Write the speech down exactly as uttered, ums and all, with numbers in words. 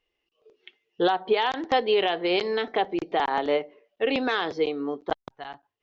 La pianta di Ravenna Capitale rimase immutata.